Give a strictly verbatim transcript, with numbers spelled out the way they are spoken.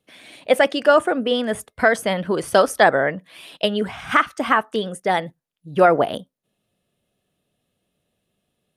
It's like you go from being this person who is so stubborn and you have to have things done your way.